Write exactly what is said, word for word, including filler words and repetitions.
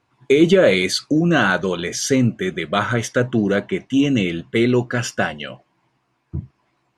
Ella es una adolescente de baja estatura que tiene el pelo castaño.